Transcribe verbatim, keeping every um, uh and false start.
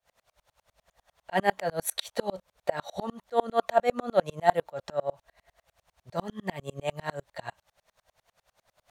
あなたの透き通った本当の食べ物になることをどんなに願うか。